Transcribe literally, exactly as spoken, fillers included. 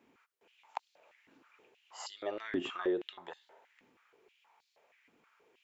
семенович на ютубе